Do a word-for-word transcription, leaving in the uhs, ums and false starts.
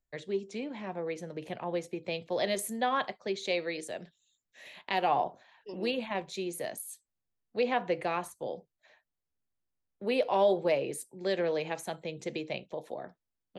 we do have a reason that we can always be thankful. And it's not a cliche reason at all. Mm-hmm. We have Jesus. We have the gospel. We always literally have something to be thankful for.